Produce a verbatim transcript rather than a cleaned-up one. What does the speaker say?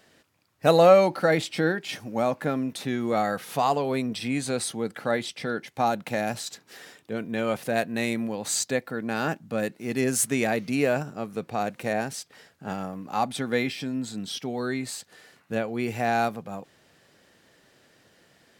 Hello, Christ Church. Welcome to our Following Jesus with Christ Church podcast. Don't know if that name will stick or not, but it is the idea of the podcast. Um, observations and stories that we have about